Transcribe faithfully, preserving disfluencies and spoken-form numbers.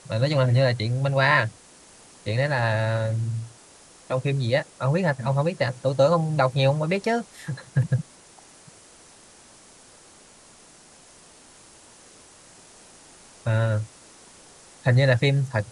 Mà nói chung là hình như là chuyện manh qua. Chuyện đấy là trong phim gì á, ông không biết hả? Ông không biết à? Tôi tưởng ông đọc nhiều ông mới biết chứ. À, hình như là phim thật.